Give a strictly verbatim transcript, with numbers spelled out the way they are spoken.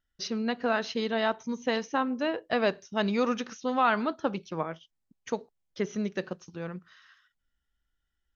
Şimdi ne kadar şehir hayatını sevsem de evet, hani yorucu kısmı var mı? Tabii ki var. Çok kesinlikle katılıyorum.